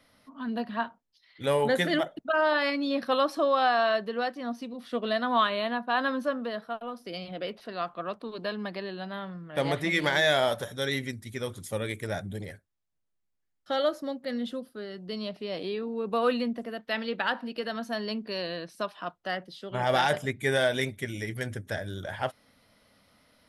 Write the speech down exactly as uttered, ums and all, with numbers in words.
عندك حق. لو بس كده. الواحد بقى يعني خلاص، هو دلوقتي نصيبه في شغلانة معينة، فأنا مثلا ب- خلاص يعني بقيت في العقارات، وده المجال اللي أنا طب ما تيجي مريحني أوي. معايا تحضري ايفنت كده وتتفرجي كده على الدنيا؟ خلاص ممكن نشوف الدنيا فيها ايه، وبقول لي انت كده بتعمل ايه، ابعت لي كده مثلا لينك الصفحة بتاعة الشغل هبعت بتاعتك. لك كده لينك الايفنت بتاع الحفله.